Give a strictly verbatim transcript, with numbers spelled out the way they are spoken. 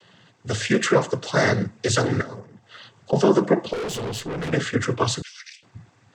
The future of the plan is unknown, although the proposals remain a future possibility.